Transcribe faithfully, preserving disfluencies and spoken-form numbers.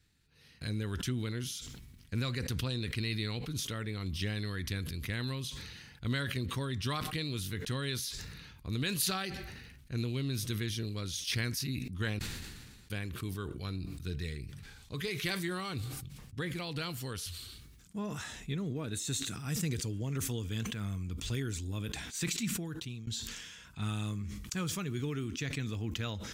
And there were two winners. And they'll get to play in the Canadian Open starting on January tenth in Camrose. American Corey Dropkin was victorious on the men's side, and the women's division was Chancey Grant. Vancouver won the day. Okay, Kev, you're on. Break it all down for us. Well, you know what? It's just, I think it's a wonderful event. Um, the players love it. sixty-four teams. Um, it was funny. We go to check into the hotel.